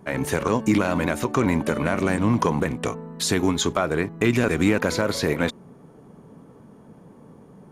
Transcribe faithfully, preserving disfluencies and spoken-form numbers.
La encerró y la amenazó con internarla en un convento. Según su padre, ella debía casarse en ese